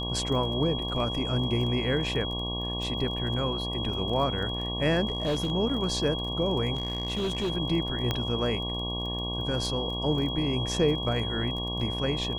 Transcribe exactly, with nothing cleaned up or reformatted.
A strong wind caught the ungainly airship. She dipped her nose into the water, and as the motor was set going, she was driven deeper into the lake, the vessel only being saved by hurried deflation.